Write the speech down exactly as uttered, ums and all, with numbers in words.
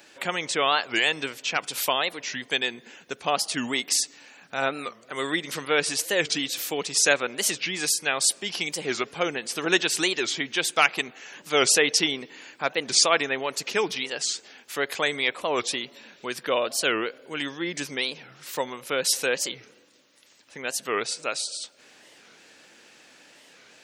Coming to our, the end of chapter five, which we've been in the past two weeks, um, and we're reading from verses thirty to forty-seven. This is Jesus now speaking to his opponents, the religious leaders who just back in verse eighteen have been deciding they want to kill Jesus for claiming equality with God. So will you read with me from verse thirty? I think that's verse, that's